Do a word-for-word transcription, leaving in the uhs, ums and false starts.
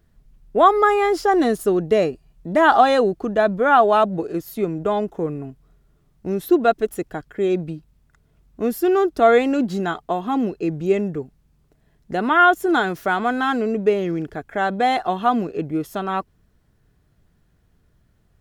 Wɔmma yɛnhyɛ no nsew dɛ, da a ɔyɛ wo kuda bere a wɔabɔ esuom dɔnkoro no, nsu bɛpete kakraa bi. Nsu no ntɔre no gyina ɔha mu ebien do. Dɛm ara nso na mframa no ano no bɛyɛ nwen kakra bɛyɛ ɔha mu aduɔson akron.